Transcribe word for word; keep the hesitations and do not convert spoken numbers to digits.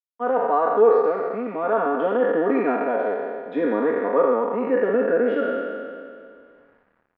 મારા પાસપોર્ટ સ્ટંટથી મારા મોજાને તોડી નાખ્યા છે, જે મને ખબર નહોતી કે તમે કરી શકો.